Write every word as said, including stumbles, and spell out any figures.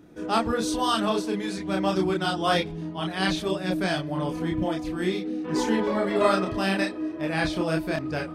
I'm Bruce Swan, host of Music My Mother Would Not Like on Asheville F M one oh three point three and streaming wherever you are on the planet at asheville f m dot